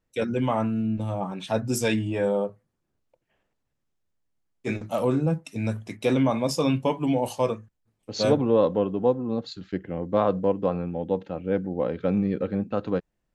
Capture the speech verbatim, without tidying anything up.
اتكلم عن عن حد زي، ممكن اقول لك انك بتتكلم عن مثلا بابلو مؤخرا. بس فاهم. بابلو، لا برضه بابلو نفس الفكرة، بعد برضه عن الموضوع بتاع الراب وبقى يغني الأغاني بتاعته بقت